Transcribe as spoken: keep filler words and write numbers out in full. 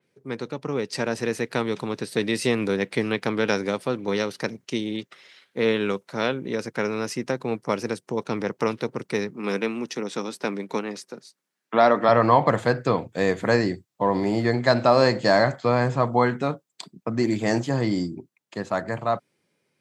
Me toca aprovechar a hacer ese cambio, como te estoy diciendo, ya que no he cambiado las gafas, voy a buscar aquí el local y a sacar una cita como para ver si las puedo cambiar pronto porque me duelen mucho los ojos también con estas. Claro, claro, no, perfecto. Eh, Freddy, por mí yo encantado de que hagas todas esas vueltas, esas diligencias y que saques rápido.